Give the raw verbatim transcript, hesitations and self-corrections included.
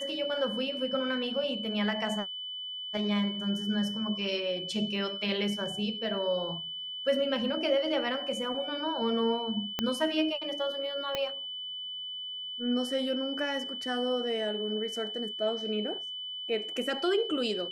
que yo cuando fui, fui con un amigo y tenía la casa allá, entonces no es como que chequeé hoteles o así, pero pues me imagino que debe de haber, aunque sea uno, ¿no? O no, no sabía que en Estados Unidos no había. No sé, yo nunca he escuchado de algún resort en Estados Unidos que, que sea todo incluido.